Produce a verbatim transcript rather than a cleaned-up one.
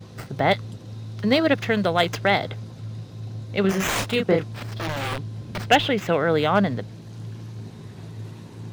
the bet, then they would have turned the lights red. It was a stupid, especially so early on in the